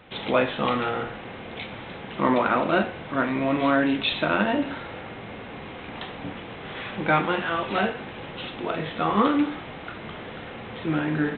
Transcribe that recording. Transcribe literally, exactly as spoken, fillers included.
splice on a normal outlet, running one wire at each side. I've got my outlet spliced on to my group